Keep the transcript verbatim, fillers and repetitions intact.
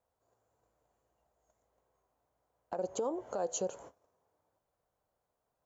артем качер